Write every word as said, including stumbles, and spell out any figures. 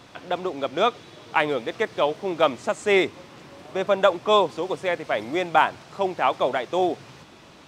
đâm đụng ngập nước, ảnh hưởng đến kết cấu khung gầm chassis. Về phần động cơ, số của xe thì phải nguyên bản, không tháo cầu đại tu.